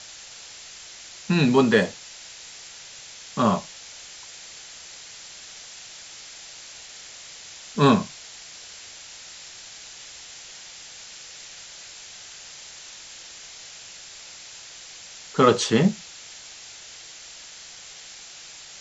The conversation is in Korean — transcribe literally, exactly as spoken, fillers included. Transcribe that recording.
음, 뭔데? 어, 응, 그렇지.